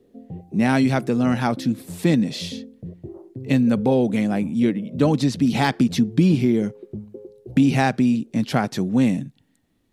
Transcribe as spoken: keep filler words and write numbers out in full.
Now you have to learn how to finish in the bowl game. Like, you don't just be happy to be here. Be happy and try to win.